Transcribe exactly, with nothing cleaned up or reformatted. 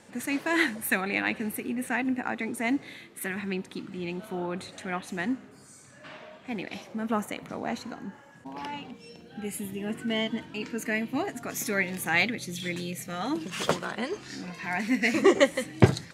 the sofa so Ollie and I can sit either side and put our drinks in instead of having to keep leaning forward to an ottoman. Anyway, my lost April, where's she gone? Alright, this is the ottoman April's going for. It's got storage inside, which is really useful. You can put all that in. I'm gonna power the things.